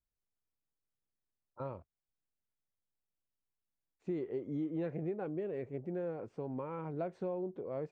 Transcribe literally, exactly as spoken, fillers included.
Ah, sí, eh, y, y en Argentina también, en Argentina son más laxos aún, a veces